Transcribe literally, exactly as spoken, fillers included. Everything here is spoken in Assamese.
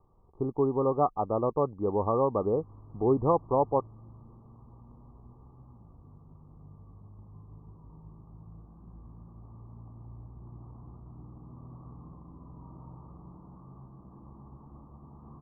দাখিল কৰিব লগা আদালতত ব্যৱহাৰৰ বাবে বৈধ প্ৰ-পত্ৰ